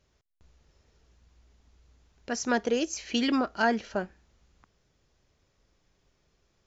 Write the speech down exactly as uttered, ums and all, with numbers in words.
посмотреть фильм альфа